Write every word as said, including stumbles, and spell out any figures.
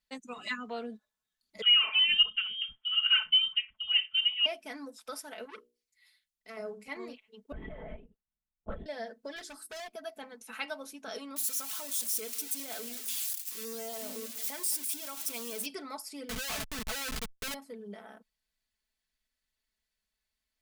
كانت رائعة برضه. كان مختصر قوي. آه وكان مم. يعني كل كل كل شخصية كده كانت في حاجة بسيطة قوي، نص صفحة، والشخصيات كتيرة قوي، و- وما كانش فيه ربط. يعني يزيد المصري اللي هو أصلا أول شخصية في ال-